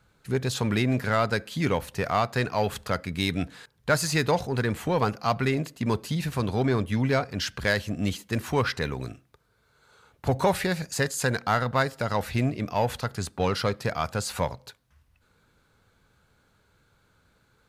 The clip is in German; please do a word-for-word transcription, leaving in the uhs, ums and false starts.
wird es vom Leningrader Kirov-Theater in Auftrag gegeben, das es jedoch unter dem Vorwand ablehnt, die Motive von Romeo und Julia entsprechen nicht den Vorstellungen. Prokofjew setzt seine Arbeit daraufhin im Auftrag des Bolschoi-Theaters fort.